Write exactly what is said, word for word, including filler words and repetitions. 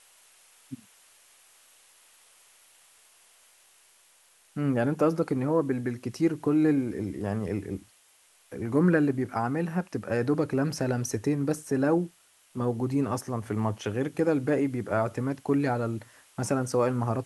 إمم، يعني أنت قصدك إن هو بال بالكتير كل ال ال يعني ال ال الجملة اللي بيبقى عاملها بتبقى يا دوبك لمسة لمستين بس لو موجودين أصلًا في الماتش، غير كده الباقي بيبقى اعتماد كلّي على ال مثلًا سواء المهارات